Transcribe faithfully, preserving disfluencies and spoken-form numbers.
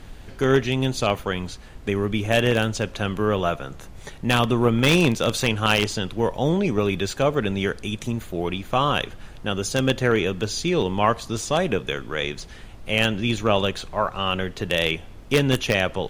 scourging and sufferings, they were beheaded on September eleventh. Now, the remains of Saint Hyacinth were only really discovered in the year eighteen forty-five. Now, the cemetery of Basile marks the site of their graves, and these relics are honored today in the chapel